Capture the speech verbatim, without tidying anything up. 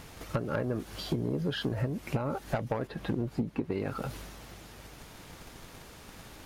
An einem chinesischen Händler erbeuteten sie Gewehre.